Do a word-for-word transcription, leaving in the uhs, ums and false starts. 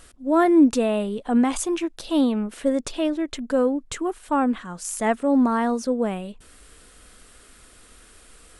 One day, a messenger came for the tailor to go to a farmhouse several miles away.